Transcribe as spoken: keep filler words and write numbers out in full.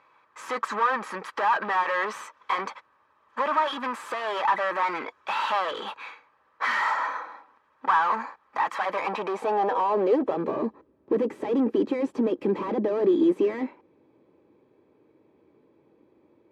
Six one since that matters. And what do I even say other than, hey? Well, that's why they're introducing an all-new Bumble, with exciting features to make compatibility easier